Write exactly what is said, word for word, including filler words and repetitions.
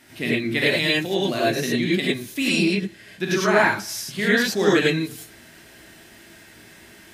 can get a handful of lettuce and you can feed the giraffes. Here's Corbin